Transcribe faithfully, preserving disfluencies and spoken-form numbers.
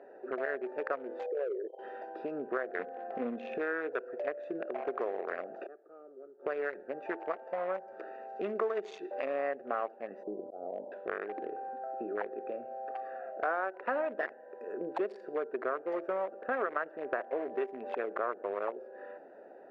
prepared to take on the destroyer, King Gregor, and ensure the protection of the Goal Realms. Capcom one-player adventure platformer, English, and mild fantasy development for the E-rated game. Uh, kind of that, just what the Gargoyles are. Kind of reminds me of that old Disney show Gargoyles.